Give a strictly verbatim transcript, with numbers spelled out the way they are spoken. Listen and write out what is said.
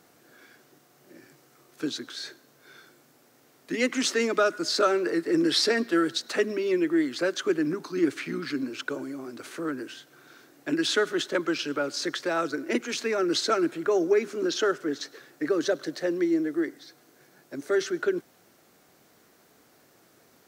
physics. The interesting about the sun, in the center, it's ten million degrees. That's where the nuclear fusion is going on, the furnace. And the surface temperature is about six thousand. Interesting on the sun, if you go away from the surface, it goes up to ten million degrees. And first we couldn't